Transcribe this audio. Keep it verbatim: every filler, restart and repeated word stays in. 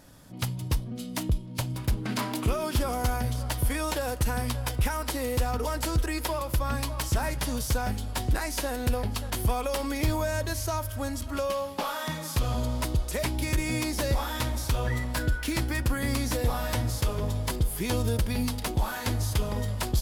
Close your eyes, feel the time, count it out, one, two, three, four, five. Side to side, nice and low, follow me where the soft winds blow. Wine slow, take it easy. Wine slow, keep it breezy. Wine slow, feel the beat. Wine slow.